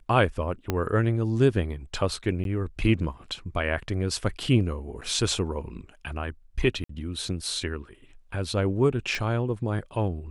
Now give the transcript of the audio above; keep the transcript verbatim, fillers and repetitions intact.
I thought you were earning a living in Tuscany or Piedmont by acting as Facchino or Cicerone, and I pitied you sincerely, as I would a child of my own.